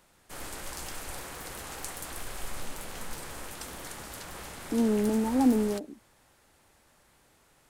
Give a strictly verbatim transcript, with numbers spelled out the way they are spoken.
Ừm, mình nói là mình